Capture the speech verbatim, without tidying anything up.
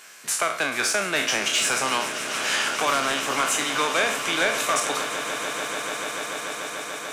Startem wiosennej części sezonu. Pora na informacje ligowe. W Pile trwa spotkanie.